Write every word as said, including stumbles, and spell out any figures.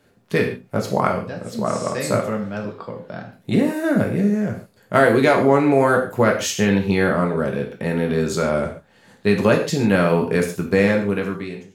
Dude, that's wild. That's, that's wild. Insane for a metalcore band. Yeah, yeah, yeah. All right, we got one more question here on Reddit, and it is, uh, they'd like to know if the band would ever be interested